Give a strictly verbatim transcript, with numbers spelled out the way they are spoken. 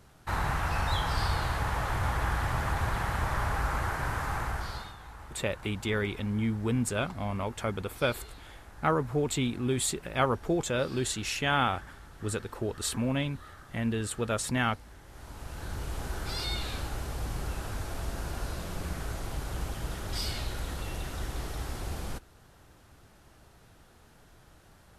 At the dairy in New Windsor on October the fifth. Our reporter Lucy, our reporter Lucy Shah was at the court this morning and is with us now.